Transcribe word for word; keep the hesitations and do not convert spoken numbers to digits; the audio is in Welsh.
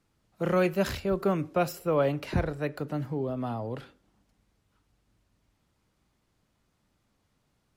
Roeddech chi o gwmpas ddoe yn cerdded gyda nhw am awr.